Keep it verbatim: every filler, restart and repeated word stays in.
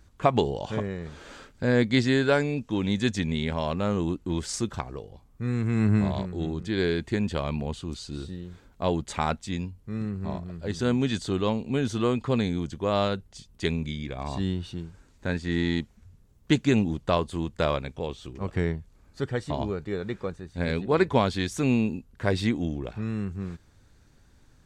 较无哈。诶，其实咱去年这一年哈，咱有有斯卡罗，嗯嗯嗯，啊，有这个天桥的魔术师，啊，有茶金，嗯嗯，啊，所以每一次拢每一次拢可能有一寡争议啦，哈，是是，但是毕竟有投资台湾的故事 ，OK， 所以开始有了对了，你观察是，诶，我咧看是算开始有啦，嗯嗯。